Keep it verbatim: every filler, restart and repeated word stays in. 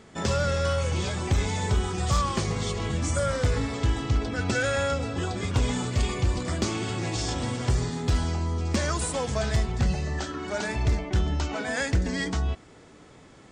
Eu sou valente, valente, valente.